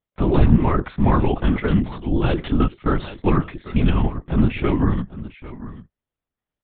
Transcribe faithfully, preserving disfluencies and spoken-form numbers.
The Landmark's Marvel entrance led to the first floor casino and the showroom and the showroom.